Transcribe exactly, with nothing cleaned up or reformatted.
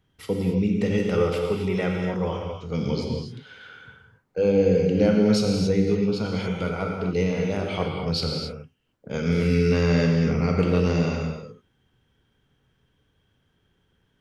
فاضي يومين تلاتة بقى فخد لي لعبة مرة واحدة، أنت فاهم قصدي؟ آه اللعبة مثلا زي دول، مثلا بحب ألعاب اللي هي ليها الحرب مثلا. آه، من آه، من الألعاب اللي أنا